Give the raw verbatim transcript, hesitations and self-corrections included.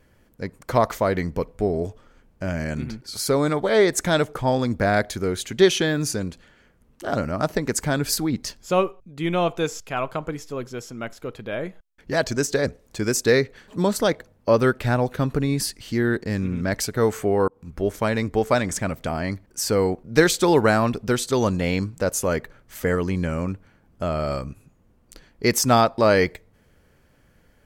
like cockfighting but bull. And mm-hmm. so in a way, it's kind of calling back to those traditions, and I don't know, I think it's kind of sweet. So do you know if this cattle company still exists in Mexico today? Yeah, to this day. To this day. Most like other cattle companies here in mm-hmm. Mexico for bullfighting, bullfighting is kind of dying. So they're still around. There's still a name that's like fairly known. Um, it's not like...